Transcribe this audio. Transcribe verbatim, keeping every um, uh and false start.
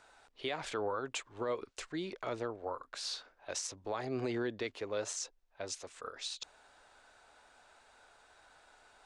He afterwards wrote three other works, as sublimely ridiculous as the first.